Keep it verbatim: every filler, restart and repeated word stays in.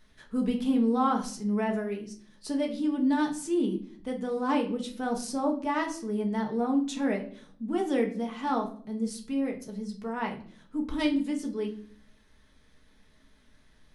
who became lost in reveries, so that he would not see that the light which fell so ghastly in that lone turret withered the health and the spirits of his bride, who pined visibly